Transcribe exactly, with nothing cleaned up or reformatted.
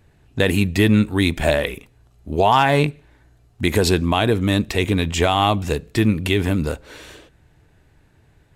that he didn't repay. Why? Because it might have meant taking a job that didn't give him the